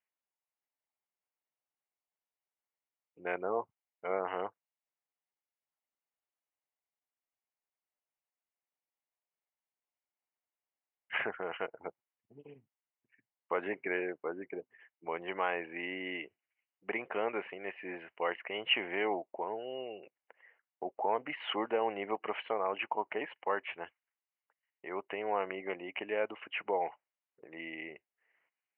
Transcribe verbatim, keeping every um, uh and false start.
Né não? Aham. Pode crer, pode crer. Bom demais. E brincando, assim, nesses esportes que a gente vê o quão o quão absurdo é o nível profissional de qualquer esporte, né. Eu tenho um amigo ali que ele é do futebol. Ele